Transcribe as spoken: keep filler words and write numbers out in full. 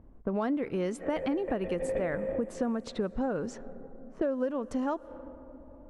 The wonder is that anybody gets there with so much to oppose, so little to help.